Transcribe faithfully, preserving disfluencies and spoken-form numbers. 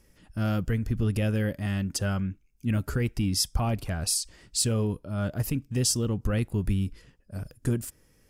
uh, bring people together and, um, you know, create these podcasts. So uh, I think this little break will be uh, good